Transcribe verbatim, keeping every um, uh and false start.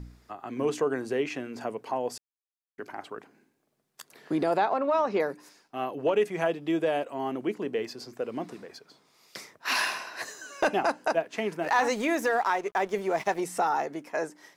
Uh, most organizations have a policy for your password. We know that one well here. Uh, what if you had to do that on a weekly basis instead of a monthly basis? Now, that changed that. As a user, I, I give you a heavy sigh because